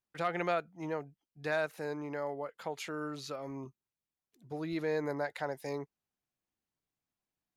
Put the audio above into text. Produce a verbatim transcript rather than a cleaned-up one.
we're talking about, you know, death and, you know, what cultures um, believe in and that kind of thing.